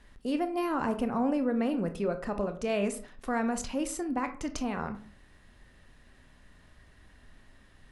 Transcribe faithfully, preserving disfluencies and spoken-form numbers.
Even now I can only remain with you a couple of days, for I must hasten back to town.